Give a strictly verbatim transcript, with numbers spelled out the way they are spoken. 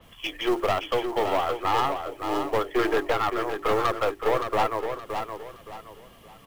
Sibiu, Brașov, Covasna, Consiliul Județean avem împreună pe tot planul